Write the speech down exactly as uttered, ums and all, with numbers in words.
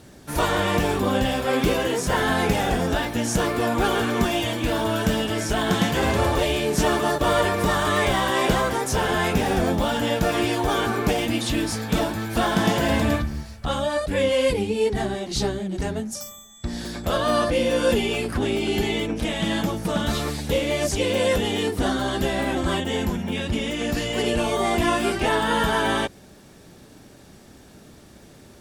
Find whatever you desire. Life is like a runway and you're the designer. The wings of a butterfly, eye of a tiger. Whatever you want, baby, choose your fighter. A pretty knight in shiny diamonds, a beauty queen in camouflage, is giving thunder and lightning when you give it all you got.